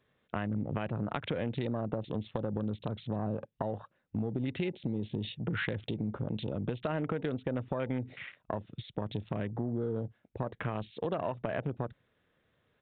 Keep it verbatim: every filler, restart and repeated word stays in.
einem weiteren aktuellen Thema, das uns vor der Bundestagswahl auch mobilitätsmäßig beschäftigen könnte. Bis dahin könnt ihr uns gerne folgen auf Spotify, Google Podcasts oder auch bei Apple Podcasts.